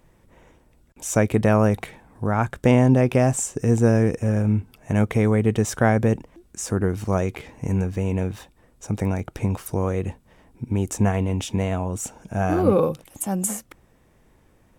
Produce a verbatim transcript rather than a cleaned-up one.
psychedelic rock band, I guess, is a um, an okay way to describe it. Sort of like in the vein of something like Pink Floyd meets Nine Inch Nails. Um, Ooh, that sounds